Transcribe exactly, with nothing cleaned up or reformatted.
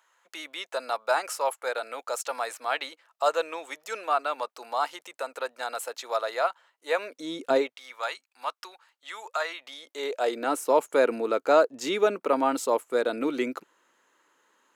PB ತನ್ನ bank software ಅನ್ನು customise ಮಾಡಿ ಅದನ್ನು ವಿದ್ಯುನ್ಮಾನ ಮತ್ತು ಮಾಹಿತಿ ತಂತ್ರಜ್ಞಾನ ಸಚಿವಾಲಯ ಎಂಇಐಟಿವೈ ಮತ್ತು ಯುಐಡಿಎಐನ ಸಾಫ್ಟ್ವೇರ್ ಮೂಲಕ ಜೀವನ್ ಪ್ರಮಾಣ್ ಸಾಫ್ಟ್ವೇರ್ ಅನ್ನು ಲಿಂಕ್